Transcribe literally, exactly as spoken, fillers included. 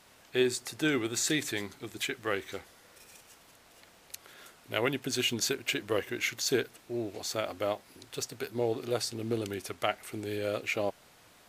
is to do with the seating of the chip breaker. Now when you position the chip breaker, it should sit, oh what's that, about just a bit more, less than a millimetre back from the uh, shaft.